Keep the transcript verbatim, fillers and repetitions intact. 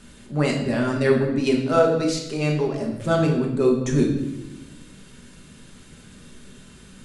went down, there would be an ugly scandal, and Fleming would go too.